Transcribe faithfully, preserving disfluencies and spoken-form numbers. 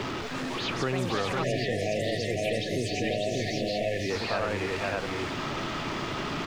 Springbrook Justice Justice Academy.